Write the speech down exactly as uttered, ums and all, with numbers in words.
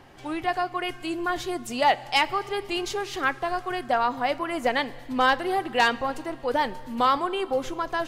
কুড়ি টাকা করে তিন মাসের জিআর একত্রে তিনশো ষাট টাকা করে দেওয়া হয় বলে জানান মাদারিহাট গ্রাম পঞ্চায়েতের প্রধান মামনি বসুমাতা